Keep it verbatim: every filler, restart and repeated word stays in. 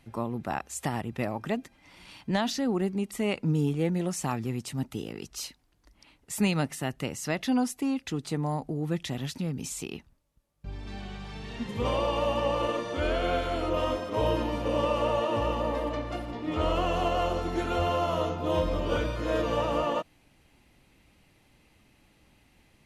Goluba Stari Beograd, naše urednice Milje Milosavljević-Matijević. Snimak sa te svečanosti čućemo u večerašnjoj emisiji.